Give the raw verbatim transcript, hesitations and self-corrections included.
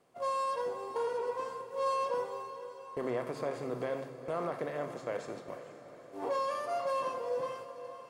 Hear me emphasizing the bend? Now I'm not going to emphasize this much.